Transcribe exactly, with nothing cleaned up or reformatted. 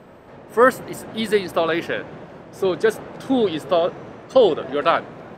First is easy installation. So just two install code, you're done.